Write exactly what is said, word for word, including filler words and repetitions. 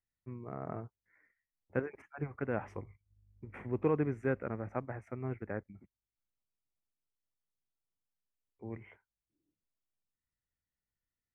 ما لازم سيناريو كده يحصل. في البطولة دي بالذات أنا ساعات بحس إنها مش بتاعتنا. قول.